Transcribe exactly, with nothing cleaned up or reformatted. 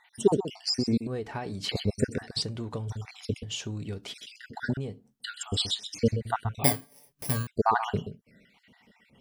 重点是因为他以前这本深度工作这本书有提观念，叫做时间发现 time blocking。